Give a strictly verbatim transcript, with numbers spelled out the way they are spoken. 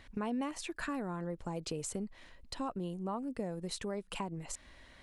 My master Chiron, replied Jason, taught me long ago the story of Cadmus.